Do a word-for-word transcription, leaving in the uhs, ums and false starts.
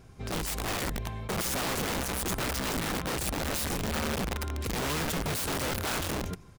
to inspire and celebrate its twentieth anniversary. In order to pursue their passion,